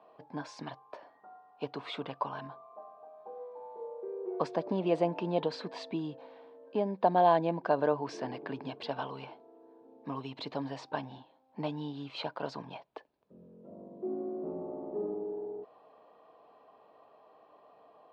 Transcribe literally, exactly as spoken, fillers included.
Na smrt je tu všude kolem. Ostatní vězenkyně dosud spí, jen ta malá Němka v rohu se neklidně převaluje. Mluví přitom ze spaní, není jí však rozumět.